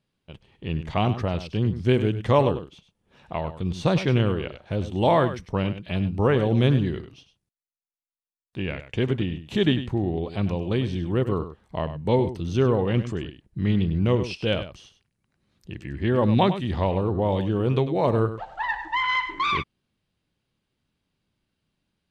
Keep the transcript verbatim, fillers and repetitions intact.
in contrasting vivid colors. Our concession area has large print and braille menus. The activity kiddie pool and the lazy river are both zero entry, meaning no steps. If you hear a monkey holler while you're in the water,